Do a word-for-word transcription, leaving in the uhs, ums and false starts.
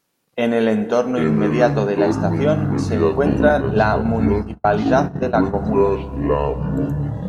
En el entorno inmediato de la estación se encuentra la municipalidad de la comuna.